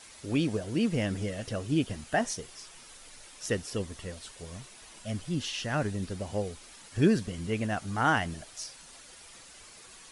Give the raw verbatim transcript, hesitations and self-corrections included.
"We will leave him here till he confesses," said Silvertail Squirrel, and he shouted into the hole, "Who's been digging up my nuts?"